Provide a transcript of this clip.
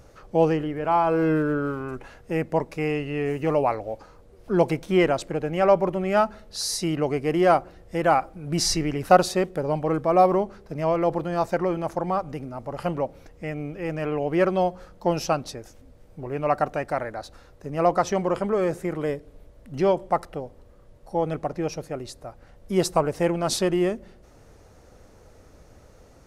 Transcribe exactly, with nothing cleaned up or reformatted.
o de liberal eh, porque yo lo valgo, lo que quieras, pero tenía la oportunidad, si lo que quería era visibilizarse, perdón por el palabra, tenía la oportunidad de hacerlo de una forma digna. Por ejemplo, en, en el gobierno con Sánchez, volviendo a la carta de Carreras, tenía la ocasión, por ejemplo, de decirle, yo pacto con el Partido Socialista, y establecer una serie